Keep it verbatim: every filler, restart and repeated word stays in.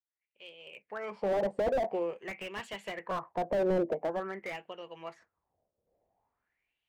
eh, puede llegar a ser la que, la que más se acercó. Totalmente, totalmente de acuerdo con vos.